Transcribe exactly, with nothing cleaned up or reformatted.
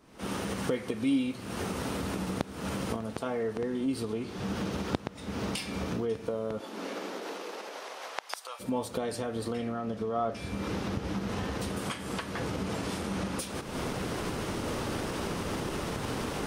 break the bead on a tire very easily with uh, stuff most guys have just laying around the garage.